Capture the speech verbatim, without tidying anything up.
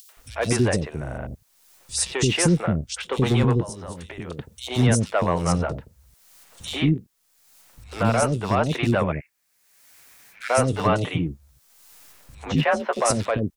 Обязательно. Все честно, чтобы не выползал вперед и не отставал назад. И на раз, два, три давай. Раз, два, три. Мчаться по асфальту.